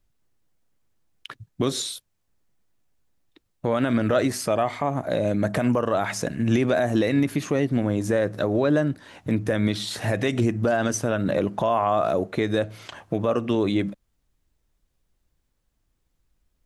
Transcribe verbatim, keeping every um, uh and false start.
بص، هو انا من رايي الصراحه آه، مكان بره احسن. ليه بقى؟ لان في شويه مميزات. اولا، انت مش هتجهد بقى مثلا القاعه او كده، وبرضه يبقى